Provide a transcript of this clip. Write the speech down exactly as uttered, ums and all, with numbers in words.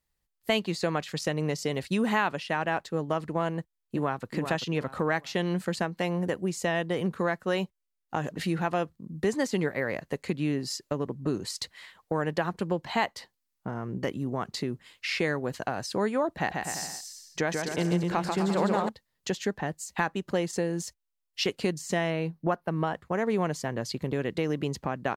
Thank you so much for sending this in. If you have a shout out to a loved one, you have a confession, you have a correction for something that we said incorrectly, uh, if you have a business in your area that could use a little boost, or an adoptable pet um, that you want to share with us, or your pets, pets. dressed, dressed in, in, in costumes, costumes or not, just your pets, happy places, shit kids say, what the mutt, whatever you want to send us, you can do it at daily beans pod dot